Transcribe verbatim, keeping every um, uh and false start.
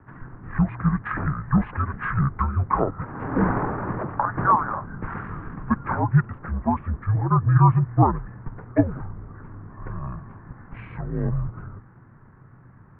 Yosuke-Ichi, Yosuke-Ichi, do you copy? I hear ya. The target is conversing two hundred meters in front of me. Over. So, um...